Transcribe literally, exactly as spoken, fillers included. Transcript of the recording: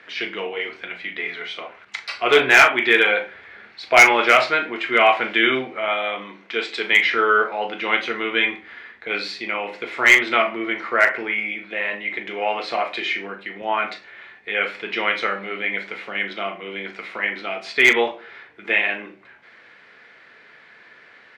should go away within a few days or so. Other than that, we did a spinal adjustment, which we often do, um, just to make sure all the joints are moving, because, you know, if the frame's not moving correctly, then you can do all the soft tissue work you want. If the joints aren't moving, if the frame's not moving, if the frame's not stable, then